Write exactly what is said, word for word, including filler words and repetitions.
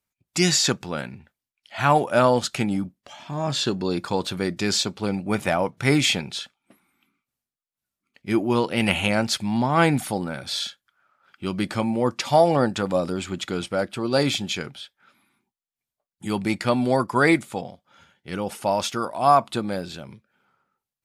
discipline. How else can you possibly cultivate discipline without patience? It will enhance mindfulness. You'll become more tolerant of others, which goes back to relationships. You'll become more grateful. It'll foster optimism.